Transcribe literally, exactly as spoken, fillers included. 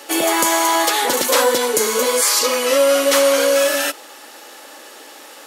Yeah, I'm falling to miss you.